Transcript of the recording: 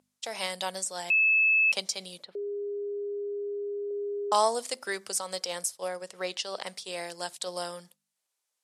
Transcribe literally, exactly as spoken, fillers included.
her hand on his leg, continued to. All of the group was on the dance floor with Rachel and Pierre left alone.